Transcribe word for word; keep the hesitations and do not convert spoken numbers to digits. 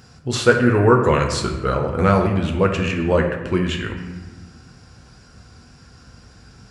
We'll set you to work on it, said Belle, and I'll eat as much as you like to please you.